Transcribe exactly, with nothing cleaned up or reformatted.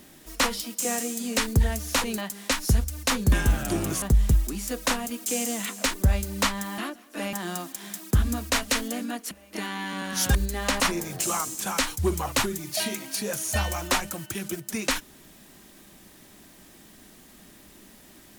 다시 가리유 낙싱아 섭리나 We somebody getting hot right now back now I'm about to let my top down Titty drop top with my pretty chick chest how I like 'em pimpin' thick